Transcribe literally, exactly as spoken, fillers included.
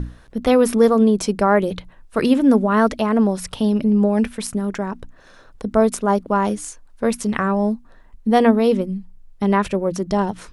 But there was little need to guard it, for even the wild animals came and mourned for Snowdrop, the birds likewise, first an owl, then a raven, and afterwards a dove.